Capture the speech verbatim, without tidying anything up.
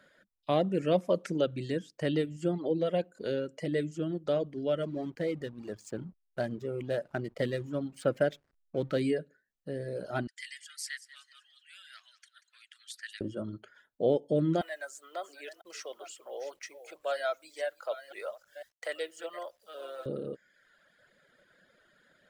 Abi raf atılabilir. Televizyon olarak e, televizyonu daha duvara monte edebilirsin. Bence öyle hani televizyon bu sefer odayı e, hani televizyon sehpaları oluyor ya altına koyduğumuz televizyonun. O ondan en azından yırtmış olursun. O çünkü bayağı bir yer kaplıyor. Televizyonu e,